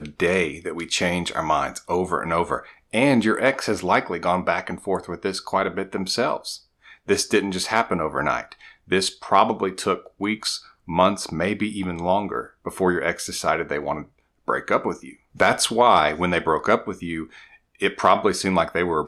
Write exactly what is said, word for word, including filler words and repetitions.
the day that we change our minds over and over. And your ex has likely gone back and forth with this quite a bit themselves. This didn't just happen overnight. This probably took weeks, months, maybe even longer before your ex decided they wanted to break up with you. That's why when they broke up with you, it probably seemed like they were